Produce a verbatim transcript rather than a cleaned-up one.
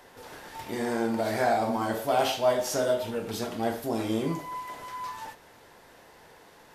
And I have my flashlight set up to represent my flame.